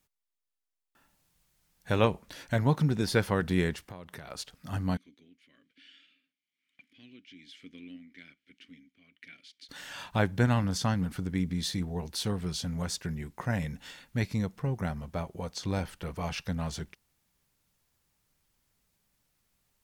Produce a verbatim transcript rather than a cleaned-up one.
Hello, and welcome to this F R D H podcast. I'm Michael Goldfarb. Apologies for the long gap between podcasts. I've been on assignment for the B B C World Service in Western Ukraine, making a program about what's left of Ashkenazic